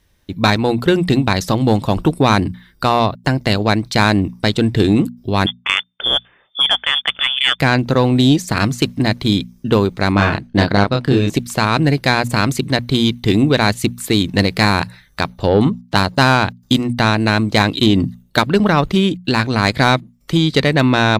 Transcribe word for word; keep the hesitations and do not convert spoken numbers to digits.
บ่ายโมงครึ่งถึงบ่ายสองโมงของทุกวันก็ตั้งแต่วันจันทร์ไปจนถึงวันการตรงนี้สามสิบนาทีโดยประมาณนะครับก็คือ สิบสามนาฬิกาสามสิบนาทีถึงเวลา สิบสี่นาฬิกากับผมตาตาอินตานามยางอินกับเรื่องราวที่หลากหลายครับที่จะได้นำมา